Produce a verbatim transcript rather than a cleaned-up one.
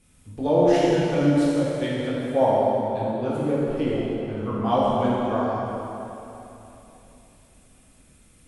The blow she had been expecting had fallen, and Olivia paled and her mouth went dry.